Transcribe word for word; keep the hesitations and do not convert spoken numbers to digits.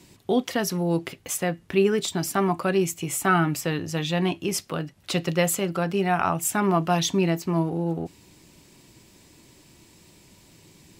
Ultrazvuk se prilično samo koristi sam za žene ispod četrdeset godina, ali samo baš mi recimo u